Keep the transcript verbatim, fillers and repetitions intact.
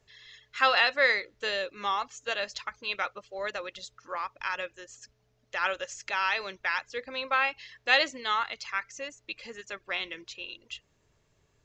However, the moths that I was talking about before that would just drop out of this out of the sky when bats are coming by, that is not a taxus because it's a random change.